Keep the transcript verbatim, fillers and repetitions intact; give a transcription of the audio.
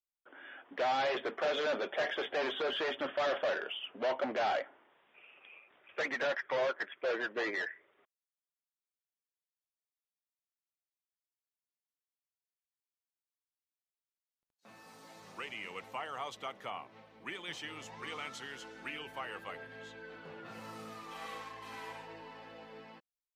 Guy is the president of the Texas State Association of Firefighters. Welcome, Guy. Thank you, Doctor Clark. It's a pleasure to be here. Radio at firehouse dot com. Real issues, real answers, real firefighters.